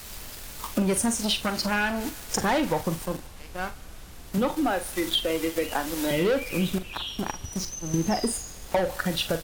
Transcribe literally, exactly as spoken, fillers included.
Und jetzt hast du dich spontan drei Wochen vom Alter nochmal für den Trail der Welt angemeldet und achtzig Kilometer ist auch kein Spaziergang.